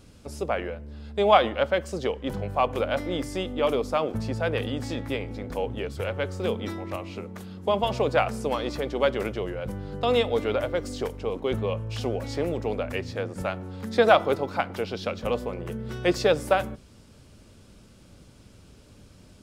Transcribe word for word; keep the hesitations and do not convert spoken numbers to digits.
四百元。另外，与 F X 九一同发布的 F E C 一六三五 T 三点一 G 电影镜头也随 F X 六一同上市，官方售价四万一千九百九十九元。当年我觉得 F X 九这个规格是我心目中的 A 七 S 三，现在回头看，这是小瞧了索尼 A 七 S 三。